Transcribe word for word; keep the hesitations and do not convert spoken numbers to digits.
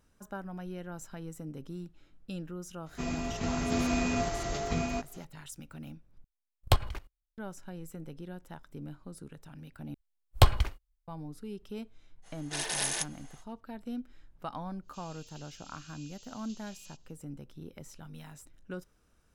از برنامه رازهای زندگی این روز را خدمت شما عزیزان عرض می‌کنیم. رازهای زندگی را تقدیم حضورتان می‌کنیم با موضوعی که امروز برایتان انتخاب کردیم و آن کار و تلاش و اهمیت آن در سبک زندگی اسلامی است. لطفاً